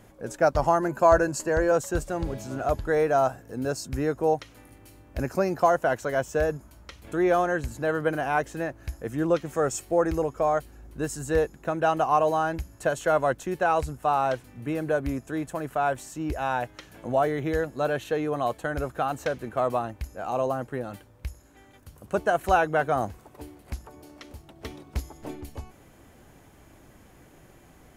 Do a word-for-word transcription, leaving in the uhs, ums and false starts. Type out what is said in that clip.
It's got the Harman Kardon stereo system, which is an upgrade uh, in this vehicle. And a clean Carfax, like I said. Three owners, it's never been in an accident. If you're looking for a sporty little car, this is it. Come down to Autoline, test drive our two thousand five B M W three twenty-five C I. And while you're here, let us show you an alternative concept in car buying at Autoline Pre-Owned. Put that flag back on.